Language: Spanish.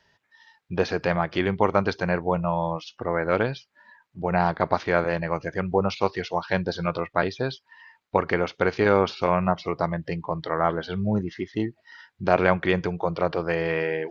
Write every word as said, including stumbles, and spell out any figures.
de ese tema. Aquí lo importante es tener buenos proveedores, buena capacidad de negociación, buenos socios o agentes en otros países, porque los precios son absolutamente incontrolables. Es muy difícil darle a un cliente un contrato de